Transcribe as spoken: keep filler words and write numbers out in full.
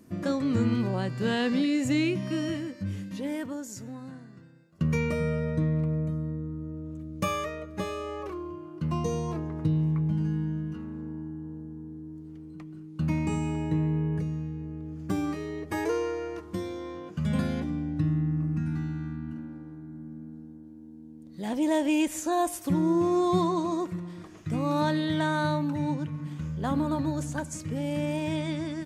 Comme moi de musique, j'ai besoin. La vie, la vie, ça se trouve dans l'amour. L'amour, l'amour, ça se fait.